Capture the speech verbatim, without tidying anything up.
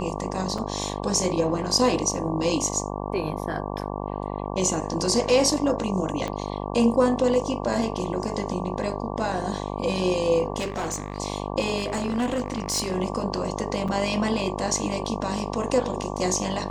en este caso, pues sería Buenos Aires, según me dices. Sí, exacto. Exacto, entonces eso es lo primordial. En cuanto al equipaje, que es lo que te tiene preocupada, eh, ¿qué pasa? Eh, hay unas restricciones con todo este tema de maletas y de equipajes. ¿Por qué? Porque ¿qué hacían las